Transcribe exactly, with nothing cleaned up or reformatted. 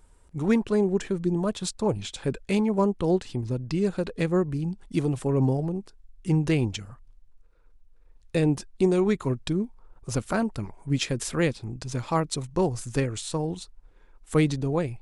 Gwynplaine would have been much astonished had anyone told him that Dea had ever been, even for a moment, in danger. And in a week or two, the phantom which had threatened the hearts of both their souls faded away.